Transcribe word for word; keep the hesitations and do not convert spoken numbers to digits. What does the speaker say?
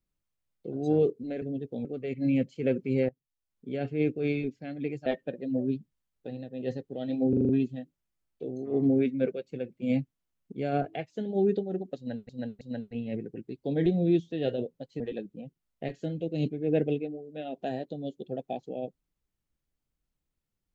तो अच्छा। वो मेरे को मुझे को देखनी अच्छी लगती है। या फिर कोई फैमिली के साथ करके मूवी, कहीं ना कहीं जैसे पुरानी मूवीज हैं तो वो हाँ। मूवीज मेरे को अच्छी लगती हैं। या एक्शन मूवी तो मेरे को पसंद नहीं, पसंद पसंद नहीं है बिल्कुल भी। कॉमेडी मूवी उससे ज़्यादा अच्छी बड़ी लगती हैं। एक्शन तो कहीं पे भी अगर बल्कि मूवी में आता है तो मैं उसको थोड़ा पास